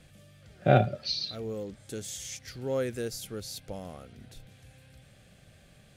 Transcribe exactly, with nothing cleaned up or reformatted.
Yes. I will destroy this respond.